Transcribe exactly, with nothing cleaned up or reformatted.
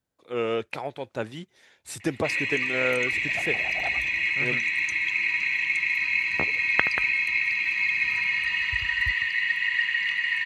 heu, quarante ans de ta vie si tu aimes pas ce que tu aimes, heu, ce que tu fais. Mmh Hem mh.